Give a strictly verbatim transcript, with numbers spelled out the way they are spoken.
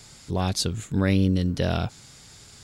lots of rain and uh,